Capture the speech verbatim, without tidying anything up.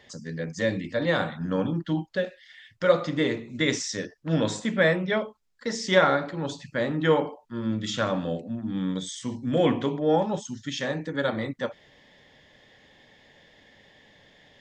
delle aziende italiane, non in tutte, però ti de- desse uno stipendio che sia anche uno stipendio, mh, diciamo, mh, su- molto buono, sufficiente veramente a